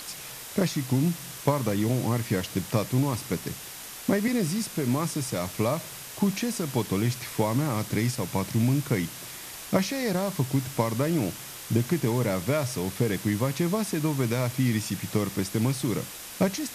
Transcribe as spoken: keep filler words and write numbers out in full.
Ca și cum Pardaion ar fi așteptat un oaspete. Mai bine zis, pe masă se afla cu ce să potolești foamea a trei sau patru mâncăi. Așa era făcut Pardaion. De câte ori avea să ofere cuiva ceva, se dovedea a fi risipitor peste măsură. Acest